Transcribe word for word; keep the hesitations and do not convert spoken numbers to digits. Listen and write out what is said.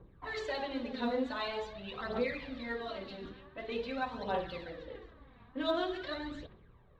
Number seven in the Cummins I S V are very comparable engines, but they do have a lot of differences. And although the Cummins